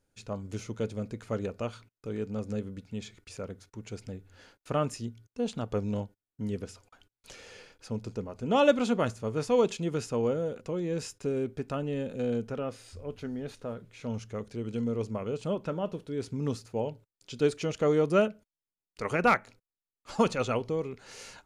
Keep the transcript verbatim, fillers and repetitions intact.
tam wyszukać w antykwariatach. To jedna z najwybitniejszych pisarek współczesnej Francji. Też na pewno niewesołe są te tematy. No ale proszę Państwa, wesołe czy niewesołe, to jest pytanie teraz, o czym jest ta książka, o której będziemy rozmawiać. No tematów tu jest mnóstwo. Czy to jest książka o jodze? Trochę tak. Chociaż autor,